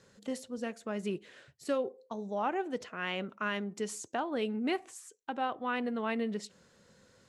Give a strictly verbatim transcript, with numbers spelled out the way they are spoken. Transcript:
this was X Y Z. So a lot of the time I'm dispelling myths about wine and the wine industry.